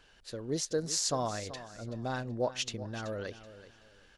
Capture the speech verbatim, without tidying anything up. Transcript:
Sir Risdon sighed, and the man watched him narrowly.